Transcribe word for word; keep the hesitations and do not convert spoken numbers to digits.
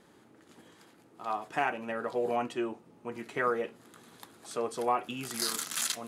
uh, padding there to hold on to when you carry it, so it's a lot easier on